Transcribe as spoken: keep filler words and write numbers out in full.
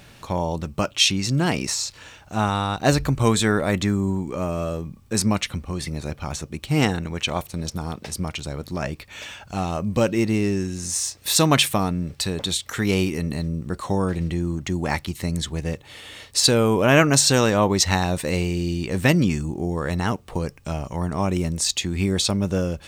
called But She's Nice. Uh, as a composer, I do uh, as much composing as I possibly can, which often is not as much as I would like. Uh, but it is so much fun to just create and, and record and do do wacky things with it. So, and I don't necessarily always have a, a venue or an output uh, or an audience to hear some of the